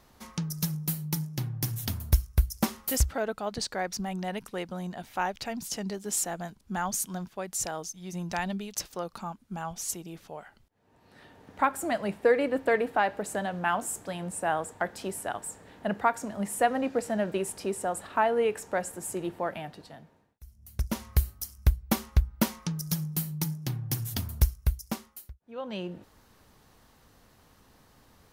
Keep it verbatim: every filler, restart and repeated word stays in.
This protocol describes magnetic labeling of five times ten to the seventh mouse lymphoid cells using Dynabeats FlowComp Mouse C D four. Approximately thirty to thirty-five percent of mouse spleen cells are T cells, and approximately seventy percent of these T cells highly express the C D four antigen. You will need